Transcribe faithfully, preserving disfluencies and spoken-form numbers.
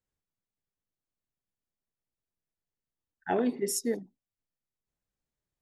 Ah oui, c'est sûr.